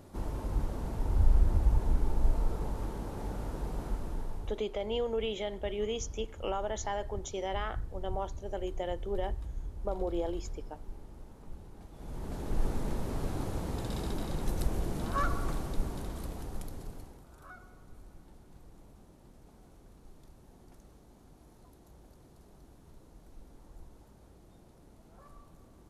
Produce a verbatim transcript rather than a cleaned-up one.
Tot i tenir un origen periodístic, l'obra s'ha de considerar una mostra de literatura memorialística.